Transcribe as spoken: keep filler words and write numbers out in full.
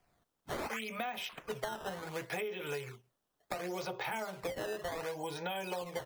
We mashed the button repeatedly, but it was apparent that the operator was no longer